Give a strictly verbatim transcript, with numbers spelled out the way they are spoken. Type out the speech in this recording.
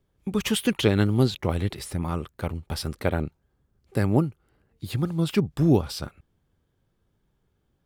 بہٕ چھس نہٕ ٹرینن منٛز ٹوائلٹ استعمال کرن پسند کران۔ تٔمۍ ووٚن یمن منٛز چھ بو آسان۔